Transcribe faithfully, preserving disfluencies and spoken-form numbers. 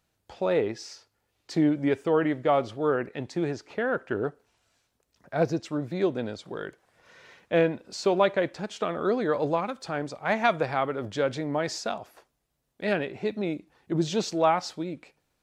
place to the authority of God's word and to his character as it's revealed in his word. And so like I touched on earlier, a lot of times I have the habit of judging myself. Man, it hit me. It was just last week.